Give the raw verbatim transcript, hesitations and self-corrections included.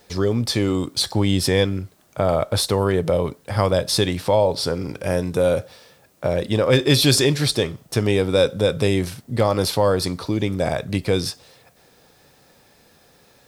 room to squeeze in uh, a story about how that city falls. And, and uh, uh, you know, it, it's just interesting to me of that, that they've gone as far as including that, because